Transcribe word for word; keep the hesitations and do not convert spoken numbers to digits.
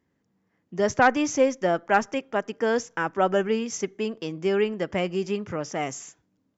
the study says the plastic particles are probably seeping in during the packaging process